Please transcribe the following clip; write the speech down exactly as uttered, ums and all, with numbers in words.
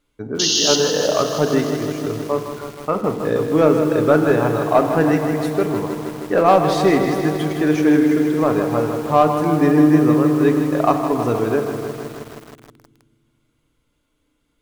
Dedik yani e, Antalya'ya gitmek istiyorum falan. Kankam e, bu yaz e, ben de hani Antalya'ya gitmek istiyorum ama ya abi şey bizde Türkiye'de şöyle bir kültür var ya hani tatil denildiği zaman direkt e, aklımıza böyle